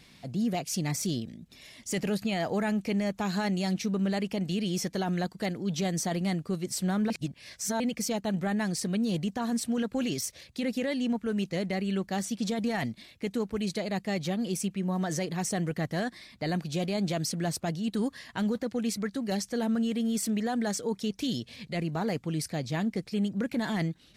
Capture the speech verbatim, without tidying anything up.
divaksinasi. Seterusnya, orang kena tahan yang cuba melarikan diri setelah melakukan ujian saringan COVID sembilan belas. Klinik Kesihatan Branang Semenyih ditahan semula polis kira-kira lima puluh meter dari lokasi kejadian. Ketua Polis Daerah Kajang A C P Muhammad Zaid Hassan berkata, dalam kejadian jam sebelas pagi itu, anggota polis bertugas telah mengiringi sembilan belas O K T dari Balai Polis Kajang ke klinik berkenaan